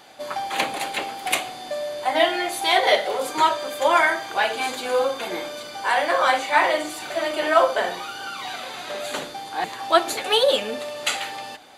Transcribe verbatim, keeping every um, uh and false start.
I don't understand it. It wasn't locked before. Why can't you open it? I don't know. I tried. I just couldn't get it open. What's it mean?